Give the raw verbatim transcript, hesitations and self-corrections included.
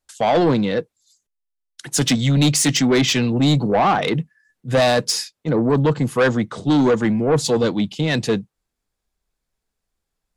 following it. It's such a unique situation league-wide that, you know, we're looking for every clue, every morsel that we can to